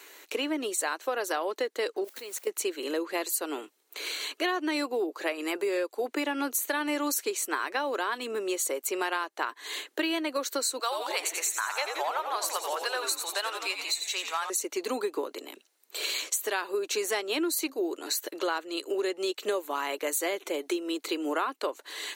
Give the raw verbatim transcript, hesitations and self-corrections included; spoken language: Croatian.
krivenih zatvora za otete ukrajinske civile u Hersonu. Grad na jugu Ukrajine bio je okupiran od strane ruskih snaga u ranim mjesecima rata, prije nego što su ga ukrajinske snage ponovno oslobodile u studenom dvije tisuće dvadeset druge. godine. Strahujući za njenu sigurnost, glavni urednik Novaje gazete Dimitrij Muratov